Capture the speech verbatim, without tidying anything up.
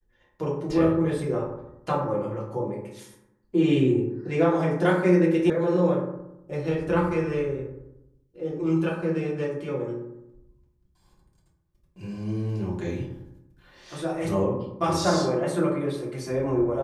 por pura Sí. curiosidad, tan buenos los cómics. Y digamos, el traje de que tiene Manuel es el traje de, el- un traje de, del tío Ben. Mm, ok. O sea, es, No, va a estar pues buena, eso es lo que yo sé, que se ve muy buena.